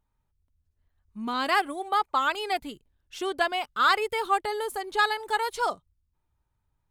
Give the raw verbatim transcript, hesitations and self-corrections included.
મારા રૂમમાં પાણી નથી! શું તમે આ રીતે હોટલનું સંચાલન કરો છો?